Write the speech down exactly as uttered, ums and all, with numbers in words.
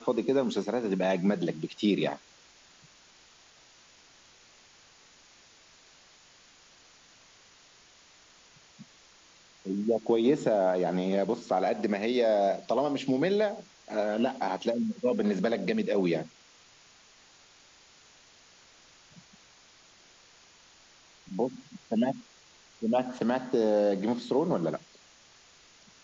فاضي كده المسلسلات هتبقى اجمد لك بكتير يعني. هي كويسه يعني، هي بص على قد ما هي طالما مش ممله، آه لا هتلاقي الموضوع بالنسبه لك جامد قوي يعني. بص، سمعت سمعت سمعت جيم اوف ثرون ولا لا؟